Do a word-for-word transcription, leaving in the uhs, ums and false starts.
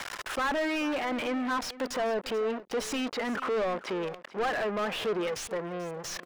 Flattery and inhospitality, deceit and cruelty, what are more hideous than these?